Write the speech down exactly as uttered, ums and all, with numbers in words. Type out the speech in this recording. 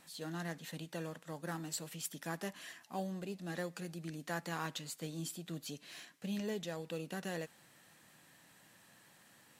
Gestionarea diferitelor programe sofisticate a umbrit mereu credibilitatea acestei instituții. Prin lege, autoritatea electorală